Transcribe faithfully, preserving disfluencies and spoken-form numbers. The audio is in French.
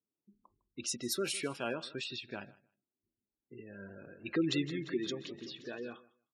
et que c'était soit je suis inférieur, soit je suis supérieur. Et, euh, et comme j'ai vu que les gens qui étaient supérieurs